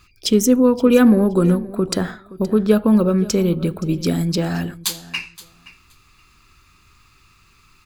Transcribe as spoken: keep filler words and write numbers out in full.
Kizibu okulya muwogo n'okkuta okuggyako nga bamuteeredde ku bijanjaalo.